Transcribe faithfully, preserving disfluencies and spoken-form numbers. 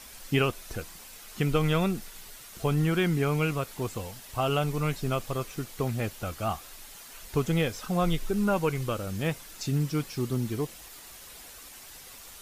이렇듯 김덕령은 권율의 명을 받고서 반란군을 진압하러 출동했다가 도중에 상황이 끝나버린 바람에 진주 주둔지로